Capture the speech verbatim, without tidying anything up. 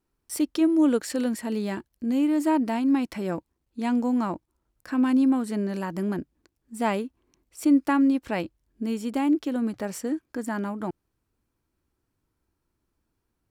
सिक्किम मुलुग सोलोंसालिआ नैरोजा दाइन मायथाइयाव यांगंआव खामानि मावजेननो लादोंमोन, जाय सिनतामनिफ्राय नैजिदाइन किल'मिटारसो गोजानाव दं।